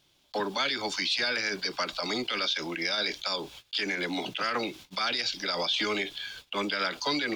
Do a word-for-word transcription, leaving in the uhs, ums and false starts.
por varios oficiales del Departamento de la Seguridad del Estado, quienes le mostraron varias grabaciones donde Alarcón denunció